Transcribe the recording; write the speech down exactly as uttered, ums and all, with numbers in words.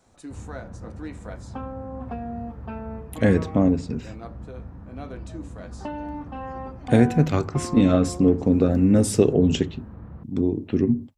two frets or three frets. Evet, maalesef. And up to another two frets. Evet evet haklısın ya aslında o konuda. Hani nasıl olacak bu durum?